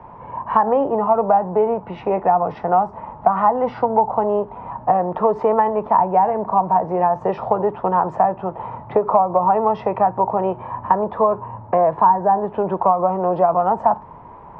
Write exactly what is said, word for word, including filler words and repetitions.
همه اینها رو باید برید پیش یک روانشناس و حلشون بکنید. توصیه من اینه که اگر امکان پذیر هستش خودتون همسرتون توی کارگاه های ما شرکت بکنید، همینطور فرزندتون تو کارگاه نوجوانان ثبت